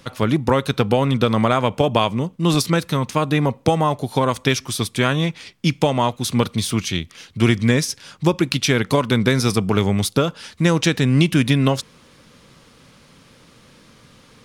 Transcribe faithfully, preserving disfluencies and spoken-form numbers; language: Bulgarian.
очаквали бройката болни да намалява по-бавно, но за сметка на това да има по-малко хора в тежко състояние и по-малко смъртни случаи. Дори днес, въпреки че е рекорден ден за заболеваемостта, не е отчетен нито един нов